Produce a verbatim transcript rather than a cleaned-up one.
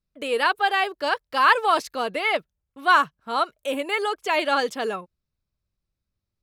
डेरा पर आबि कऽ कार वॉश कऽ देब? वाह, हम एहने लोक चाहि रहल छलहुँ।